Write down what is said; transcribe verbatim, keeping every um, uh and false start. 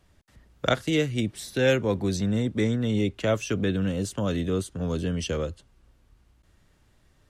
وقتی یک هیپستر با گزینه‌ای بین یک کفش بدون اسم آدیداس مواجه می‌شود